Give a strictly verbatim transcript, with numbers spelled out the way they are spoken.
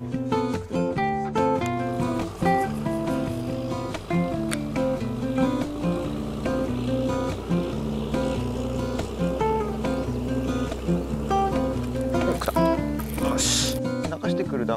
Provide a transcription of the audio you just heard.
くる